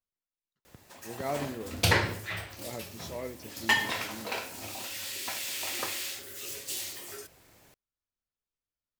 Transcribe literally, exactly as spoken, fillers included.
Regarding your, I have decided to do this.